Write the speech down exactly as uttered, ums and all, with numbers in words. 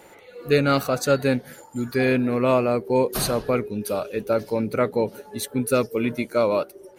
Dena jasaten dute nolahalako zapalkuntza eta kontrako hizkuntza politika bat.